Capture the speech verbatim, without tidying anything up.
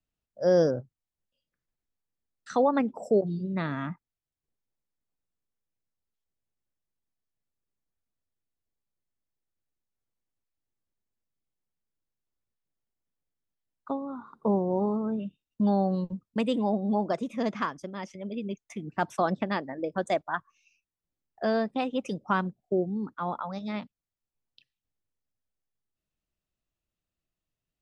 เออเขาว่ามันคุ้มนะก็โอ้ยงงไม่ได้งงงงกับที่เธอถามฉันมาฉันยังไม่ได้นึกถึงซับซ้อนขนาดนั้นเลยเข้าใจปะเออแค่คิดถึงความคุ้มเอาเอาง่าย